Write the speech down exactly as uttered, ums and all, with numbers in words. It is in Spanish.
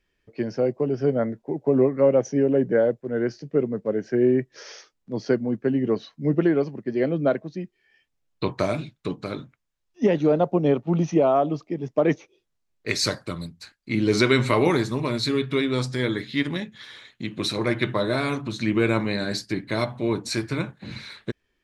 Quién sabe cuáles serán, cu- cuál habrá sido la idea de poner esto, pero me parece, no sé, muy peligroso. Muy peligroso porque llegan los narcos y, Total, total. y ayudan a poner publicidad a los que les parece. Exactamente. Y les deben favores, ¿no? Van a decir, hoy tú ayudaste a elegirme y pues ahora hay que pagar, pues libérame a este capo, etcétera.